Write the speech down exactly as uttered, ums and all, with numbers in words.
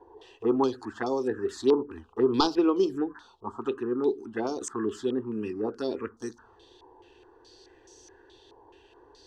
hemos escuchado desde siempre. Es más de lo mismo. Nosotros queremos ya soluciones inmediatas respecto